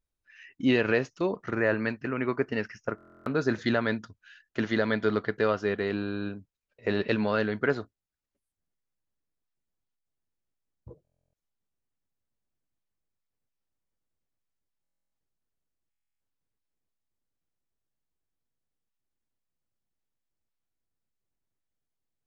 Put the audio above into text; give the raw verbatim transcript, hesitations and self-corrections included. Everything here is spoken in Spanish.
Y de resto, realmente lo único que tienes que estar cuidando es el filamento, que el filamento es lo que te va a hacer el, el, el modelo impreso.